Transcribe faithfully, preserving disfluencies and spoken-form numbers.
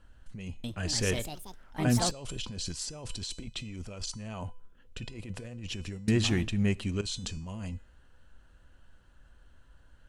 me. I said, I'm selfishness itself to speak to you thus now, to take advantage of your misery to make you listen to mine.